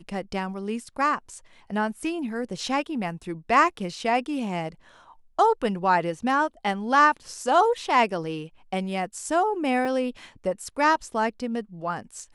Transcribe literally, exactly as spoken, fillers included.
cut down released scraps, and on seeing her, the Shaggy Man threw back his shaggy head, opened wide his mouth, and laughed so shaggily and yet so merrily that Scraps liked him at once.